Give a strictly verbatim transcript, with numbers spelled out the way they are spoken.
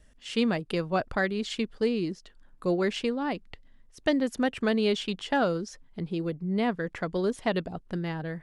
She might give what parties she pleased, go where she liked, spend as much money as she chose, and he would never trouble his head about the matter.